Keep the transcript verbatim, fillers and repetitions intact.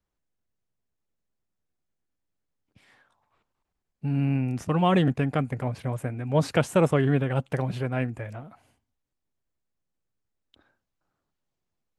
うーん、それもある意味転換点かもしれませんね。もしかしたらそういう意味でがあったかもしれないみたいな。